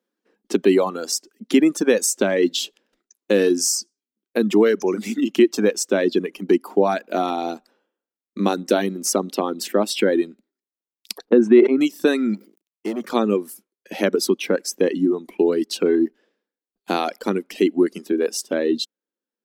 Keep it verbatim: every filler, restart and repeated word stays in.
to be honest. Getting to that stage is enjoyable, and then you get to that stage and it can be quite uh, mundane and sometimes frustrating. Is there anything, any kind of habits or tricks that you employ to uh, kind of keep working through that stage?